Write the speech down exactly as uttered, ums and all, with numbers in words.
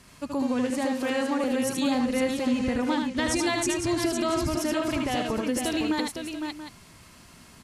Con goles de Alfredo Morelos y Andrés Felipe Román. Nacional se impuso dos por cero frente a Deportes Tolima.